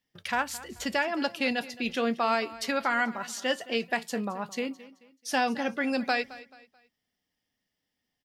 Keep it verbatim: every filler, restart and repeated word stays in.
podcast. Today I'm lucky enough to be joined by two of our ambassadors, Yvette and Martin. So I'm going to bring them both